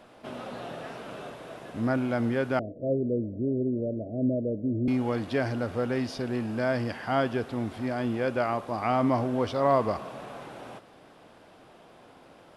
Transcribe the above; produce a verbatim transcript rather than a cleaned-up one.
من لم يدع قول الزور والعمل به والجهل فليس لله حاجة في أن يدع طعامه وشرابه.